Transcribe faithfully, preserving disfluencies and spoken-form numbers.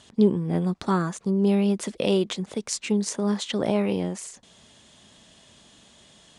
Newton and Laplace knew myriads of age in thick-strewn celestial areas.